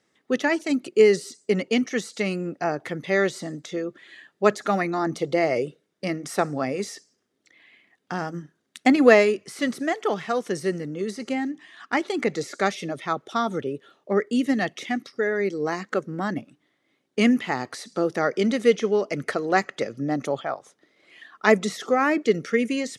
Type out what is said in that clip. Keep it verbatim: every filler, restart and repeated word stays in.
which I think is an interesting uh, comparison to what's going on today in some ways. Um, anyway, since mental health is in the news again, I think a discussion of how poverty, or even a temporary lack of money, impacts both our individual and collective mental health. I've described in previous